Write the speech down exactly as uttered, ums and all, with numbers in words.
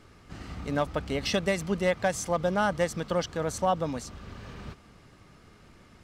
І навпаки, якщо десь буде якась слабина, десь ми трошки розслабимось,